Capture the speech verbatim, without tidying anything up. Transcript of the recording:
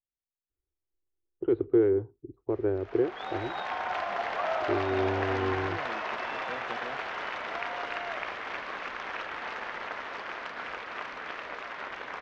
Creo que se puede jugar de a tres también. Eh,